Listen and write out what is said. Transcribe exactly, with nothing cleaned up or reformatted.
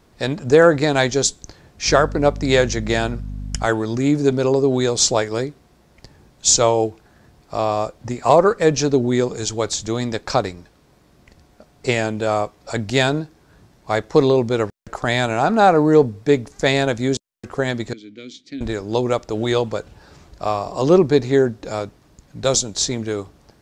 And there again, I just sharpen up the edge again. I relieve the middle of the wheel slightly. So uh, the outer edge of the wheel is what's doing the cutting. And uh, again, I put a little bit of red crayon, and I'm not a real big fan of using red crayon because it does tend to load up the wheel, but uh, a little bit here uh, doesn't seem to